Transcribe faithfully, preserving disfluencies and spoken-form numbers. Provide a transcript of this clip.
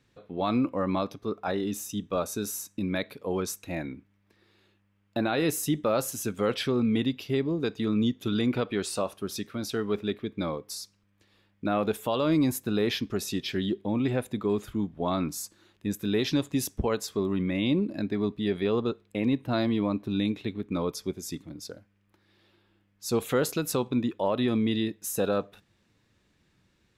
one or multiple I A C buses in Mac O S ten. An I A C bus is a virtual M I D I cable that you'll need to link up your software sequencer with Liquid Notes. Now, the following installation procedure you only have to go through once. The installation of these ports will remain and they will be available anytime you want to link Liquid Notes with a sequencer. So first let's open the Audio M I D I setup.